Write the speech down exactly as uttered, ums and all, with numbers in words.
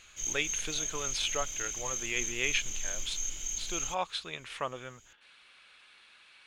late physical instructor at one of the aviation camps, stood Hawksley in front of him